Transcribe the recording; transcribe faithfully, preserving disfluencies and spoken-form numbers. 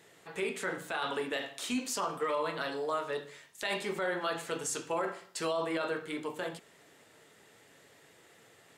Patron family that keeps on growing. I love it. Thank you very much for the support. To all the other people, thank you.